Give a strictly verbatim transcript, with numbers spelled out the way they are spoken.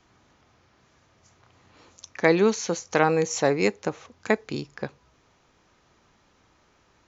колеса страны советов копейка